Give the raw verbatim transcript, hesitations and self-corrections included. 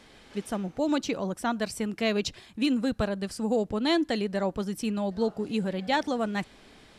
Від «Самопомочі» Олександр Сінкевич. Він випередив свого опонента, лідера опозиційного блоку Ігоря Дятлова, на